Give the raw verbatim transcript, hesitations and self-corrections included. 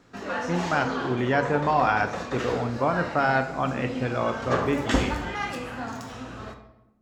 این مسئولیت ما است که به عنوان فرد آن اطلاعات را بگیریم.